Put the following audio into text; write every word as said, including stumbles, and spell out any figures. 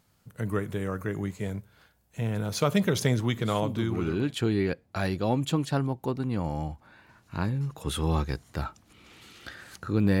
a great day or a great weekend. And uh, so I think there's things we can all do. with 저희 아이가 엄청 잘 먹거든요. 아유 고소하겠다. 그거 내